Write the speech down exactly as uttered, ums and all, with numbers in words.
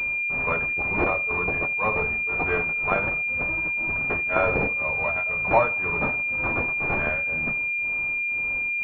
But he moved out there with his brother. He lives in Atlanta. He has uh, or had a car dealership.